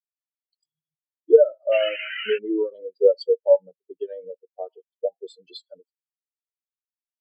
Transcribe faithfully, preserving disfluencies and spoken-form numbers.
Yeah, uh, I mean, we were running into that sort of problem at the beginning of the project. One person just kind of